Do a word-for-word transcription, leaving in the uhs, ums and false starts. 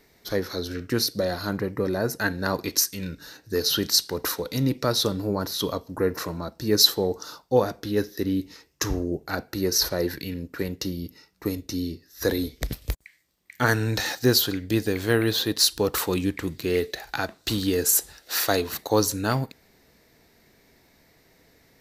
five has reduced by a hundred dollars, and now it's in the sweet spot for any person who wants to upgrade from a P S four or a P S three to a P S five in twenty twenty-three. And this will be the very sweet spot for you to get a P S five, because now